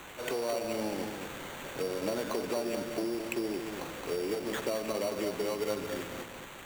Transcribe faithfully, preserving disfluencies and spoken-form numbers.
na nekom zadnjem putu jednostavno Radio Beograd